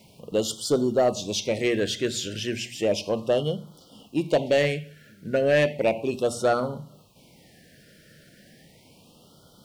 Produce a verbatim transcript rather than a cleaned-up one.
das especialidades das carreiras que esses regimes especiais contenham, e também não é para aplicação